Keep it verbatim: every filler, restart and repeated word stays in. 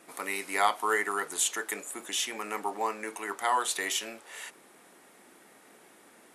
Company, the operator of the stricken Fukushima number one nuclear power station,